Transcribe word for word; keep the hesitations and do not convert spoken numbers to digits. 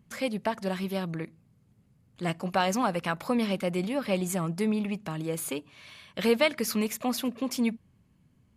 près du parc de la Rivière Bleue. La comparaison avec un premier état des lieux réalisé en deux mille huit par l'I A C révèle que son expansion continue.